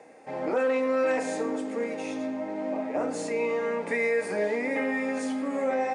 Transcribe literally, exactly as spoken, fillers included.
Learning lessons preached by unseen peers that is forever.